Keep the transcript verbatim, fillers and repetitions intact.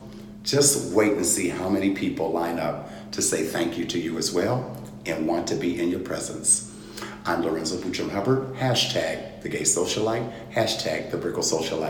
Just wait and see how many people line up to say thank you to you as well and want to be in your presence. I'm Lorenzo Boutram Hubbard, hashtag the gay socialite, hashtag the Brickell socialite.